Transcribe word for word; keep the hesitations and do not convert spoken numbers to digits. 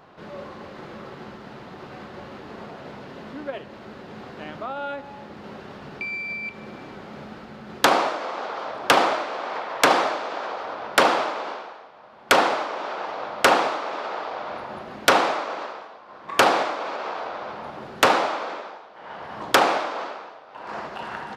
You're ready. Stand by.